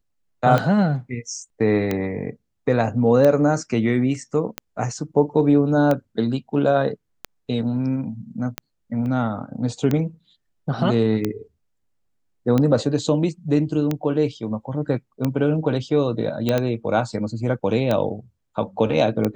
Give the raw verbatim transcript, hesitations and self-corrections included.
Ajá. Este, de las modernas que yo he visto, hace poco vi una película en un, una, en una, en un streaming Ajá. de, de una invasión de zombies dentro de un colegio. Me acuerdo que pero era un colegio de allá de por Asia, no sé si era Corea o Ja- Corea, creo